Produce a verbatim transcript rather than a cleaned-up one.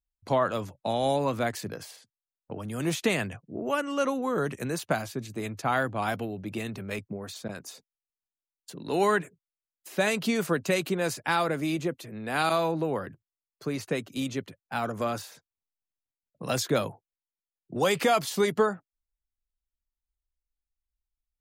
part of all of Exodus. But when you understand one little word in this passage, the entire Bible will begin to make more sense. So, Lord, thank you for taking us out of Egypt. And now, Lord, please take Egypt out of us. Let's go. Wake up, sleeper.